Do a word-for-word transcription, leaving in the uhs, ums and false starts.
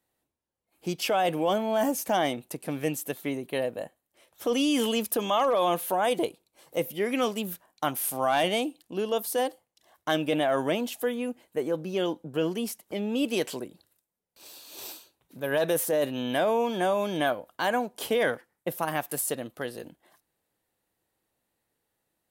He tried one last time to convince the Frierdiker Rebbe. Please leave tomorrow on Friday. If you're going to leave on Friday, Lulav said, I'm going to arrange for you that you'll be released immediately. The Rebbe said, no, no, no. I don't care if I have to sit in prison.